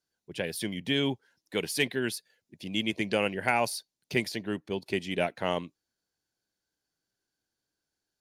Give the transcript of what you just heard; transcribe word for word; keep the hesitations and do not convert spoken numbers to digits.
which I assume you do, go to Syncers. If you need anything done on your house, Kingston Group, build K G dot com.